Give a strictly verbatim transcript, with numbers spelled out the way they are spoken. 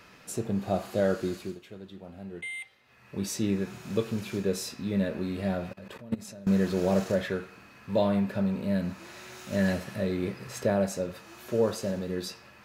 Sip and puff therapy through the Trilogy one hundred. We see that looking through this unit, we have twenty centimeters of water pressure volume coming in and a, a status of four centimeters